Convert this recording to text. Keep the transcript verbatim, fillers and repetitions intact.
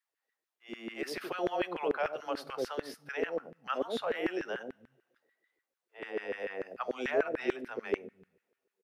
E esse foi um homem colocado numa situação extrema, mas não só ele, né? É, a mulher dele também.